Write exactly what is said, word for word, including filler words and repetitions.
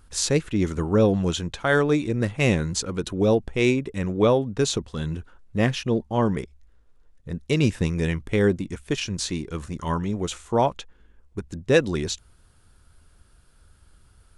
The safety of the realm was entirely in the hands of its well-paid and well-disciplined national army, and anything that impaired the efficiency of the army was fraught with the deadliest